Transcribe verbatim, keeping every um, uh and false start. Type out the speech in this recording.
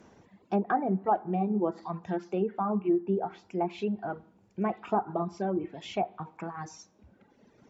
An unemployed man was on Thursday found guilty of slashing a nightclub bouncer with a shed of glass.